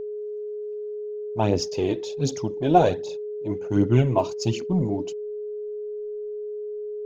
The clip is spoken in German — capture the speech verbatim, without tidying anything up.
Majestät, es tut mir leid, im Pöbel macht sich Unmut.